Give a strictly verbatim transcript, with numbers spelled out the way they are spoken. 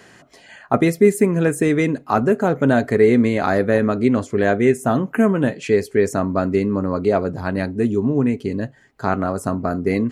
අපි S B S Sinhala සේවයෙන් අද කල්පනා කරේ මේ අයවැය මගින් ඕස්ට්‍රේලියාවේ සංක්‍රමණ ක්ෂේත්‍රය සම්බන්ධයෙන් මොන වගේ අවධානයක්ද යොමු වුණේ කියන කාරණාව සම්බන්ධයෙන්